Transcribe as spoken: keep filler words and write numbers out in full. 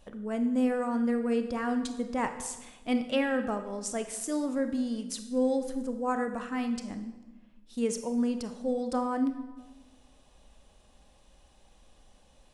But when they are on their way down to the depths, and air bubbles like silver beads roll through the water behind him, he is only to hold on